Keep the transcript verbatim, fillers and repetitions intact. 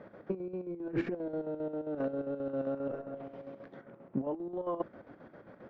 يشاء والله